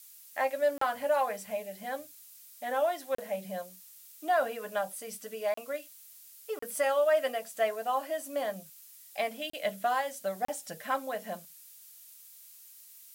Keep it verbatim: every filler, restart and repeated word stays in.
Agamemnon had always hated him, and always would hate him. No, he would not cease to be angry. He would sail away the next day with all his men, and he advised the rest to come with him.